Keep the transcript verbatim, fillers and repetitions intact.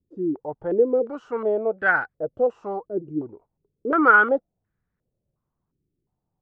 ti opanima bosome no da ɛtɔ so aduonu me maame